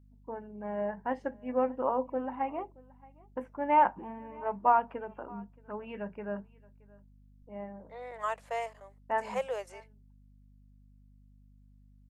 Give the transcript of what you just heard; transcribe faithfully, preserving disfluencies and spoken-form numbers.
تكون آه، خشب دي برضو اه كل حاجة، بس تكون هي مربعة كده ط- طويلة كده يعني. امم عارفاهم، دي فاهم. حلوة دي.